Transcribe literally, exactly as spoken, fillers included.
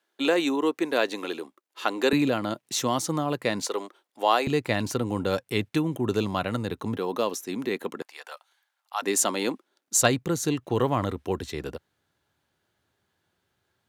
എല്ലാ യൂറോപ്യൻ രാജ്യങ്ങളിലും ഹംഗറിയിലാണ് ശ്വാസനാള ക്യാൻസറും വായിലെ ക്യാൻസറും കൊണ്ട് ഏറ്റവും കൂടുതൽ മരണനിരക്കും രോഗാവസ്ഥയും രേഖപ്പെടുത്തിയത്. അതേസമയം സൈപ്രസിൽ കുറവാണ് റിപ്പോർട്ട് ചെയ്തത്.